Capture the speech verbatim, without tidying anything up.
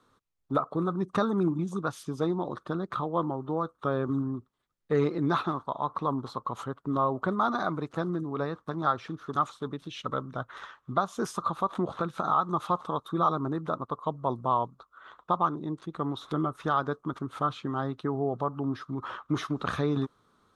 لا، كنا بنتكلم انجليزي، بس زي ما قلت لك هو موضوع آم، آه، ان احنا نتأقلم بثقافتنا. وكان معانا امريكان من ولايات تانية عايشين في نفس بيت الشباب ده، بس الثقافات مختلفة. قعدنا فترة طويلة على ما نبدأ نتقبل بعض. طبعا انت كمسلمة في عادات ما تنفعش معاكي، وهو برضو مش م- مش متخيل